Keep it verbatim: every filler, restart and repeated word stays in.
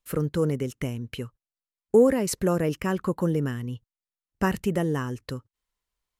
frontone del tempio. Ora esplora il calco con le mani. Parti dall'alto.